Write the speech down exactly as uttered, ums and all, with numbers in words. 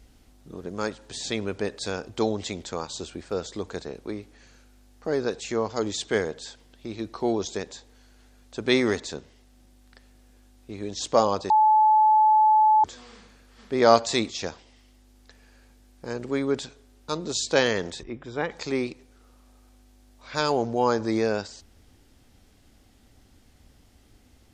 Lord, it might seem a bit uh, daunting to us as we first look at it. We pray that your Holy Spirit, he who caused it to be written, he who inspired it, would be our teacher. And we would understand exactly how and why the earth